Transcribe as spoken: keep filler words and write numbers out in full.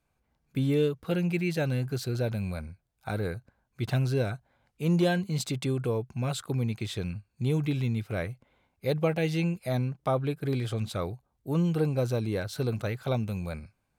बियो फोरोंगिरि जानो गोसो जादोंमोन आरो बिथांजोआ Indian institute of mass communication, new दिल्लीनिफ्राय एडवर्टाइजिं and public रिलेशंसआव उन रोंगाजालिया सोलोंथाय खालामदोंमोन।